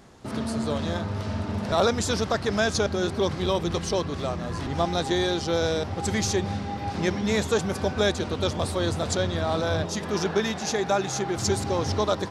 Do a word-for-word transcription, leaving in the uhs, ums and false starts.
w tym sezonie. Ale myślę, że takie mecze to jest krok milowy do przodu dla nas i mam nadzieję, że oczywiście nie, nie jesteśmy w komplecie, to też ma swoje znaczenie, ale ci, którzy byli dzisiaj, dali z siebie wszystko. Szkoda tych